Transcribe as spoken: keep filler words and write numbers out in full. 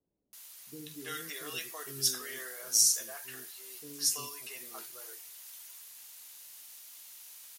During the early part of his career as an actor, he slowly gained popularity.